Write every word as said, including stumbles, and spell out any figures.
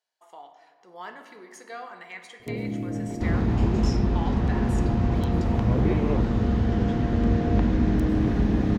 The one a few weeks ago on the hamster cage was hysterical. All the best. Pete.